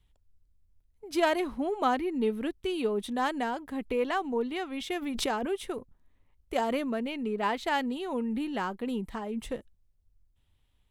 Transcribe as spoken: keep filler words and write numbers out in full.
જ્યારે હું મારી નિવૃત્તિ યોજનાના ઘટેલા મૂલ્ય વિશે વિચારું છું, ત્યારે મને નિરાશાની ઊંડી લાગણી થાય છે.